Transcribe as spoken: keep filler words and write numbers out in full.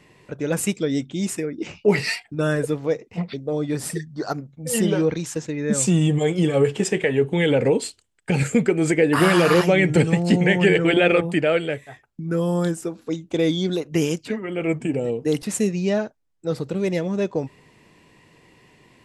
partió la cicla, oye, ¿qué hice, oye? Uy, No, eso fue, no, yo sí, yo, a mí y sí me dio la, risa ese video. sí, man, y la vez que se cayó con el arroz, cuando, cuando se cayó con el arroz, man, Ay, en toda la esquina no, que dejó el arroz no, tirado en la caja. no, eso fue increíble. De hecho, Dejó el arroz de tirado. de hecho ese día nosotros veníamos de comprar